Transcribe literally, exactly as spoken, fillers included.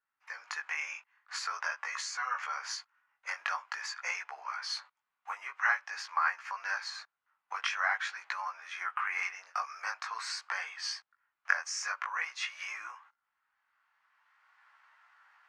them to be so that they serve us and don't disable us. When you practice mindfulness, what you're actually doing is you're creating a mental space that separates you